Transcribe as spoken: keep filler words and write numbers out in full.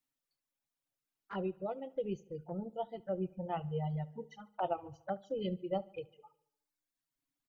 Habitualmente viste con un traje tradicional de ayacucho para mostrar su identidad quechua.